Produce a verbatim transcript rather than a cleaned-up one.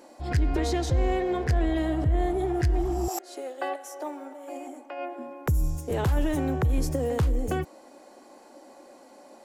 Tu peux chercher le nom de le chérie, laisse tomber. Les rageux nous pistent.